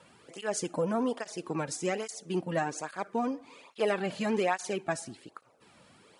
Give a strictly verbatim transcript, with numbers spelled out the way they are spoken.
activas económicas y comerciales vinculadas a Japón y a la región de Asia y Pacífico.